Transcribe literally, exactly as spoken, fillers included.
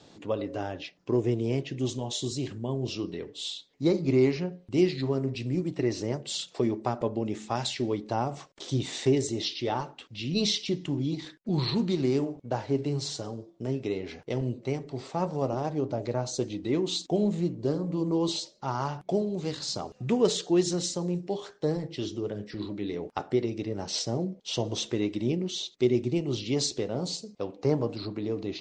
espiritualidade proveniente dos nossos irmãos judeus. E a Igreja, desde o ano de mil e trezentos, foi o Papa Bonifácio oitavo que fez este ato de instituir o jubileu da redenção na Igreja. É um tempo favorável da graça de Deus, convidando-nos à conversão. Duas coisas são importantes durante o jubileu. A peregrinação, somos peregrinos, peregrinos de esperança, é o tema do jubileu deste